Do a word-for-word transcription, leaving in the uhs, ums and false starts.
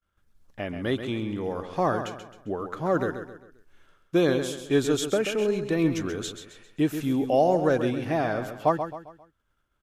and making your heart work harder. This is especially dangerous if you already have heart.